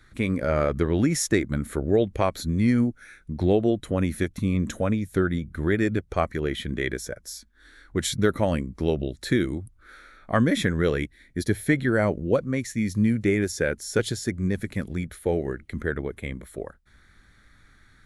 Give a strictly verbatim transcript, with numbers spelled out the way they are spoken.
Uh, the release statement for Worldpop's new Global twenty fifteen to twenty thirty gridded population datasets, which they're calling Global two. Our mission, really, is to figure out what makes these new datasets such a significant leap forward compared to what came before.